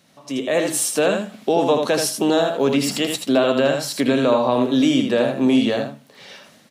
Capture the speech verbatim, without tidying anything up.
De eldste, overprestene og de skriftlærde skulle la ham lide mye.